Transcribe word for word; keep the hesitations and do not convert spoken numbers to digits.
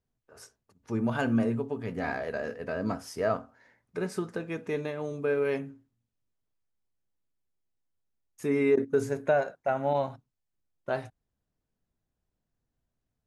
Entonces, fuimos al médico porque ya era, era demasiado. Resulta que tiene un bebé. Sí, entonces está, estamos, está-